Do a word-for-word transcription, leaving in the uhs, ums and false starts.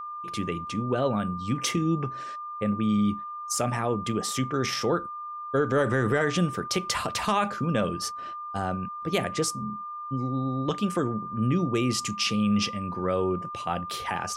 Do they do well on YouTube? Can we somehow do a super short version for TikTok? Who knows? Um, but yeah, just looking for new ways to change and grow the podcast.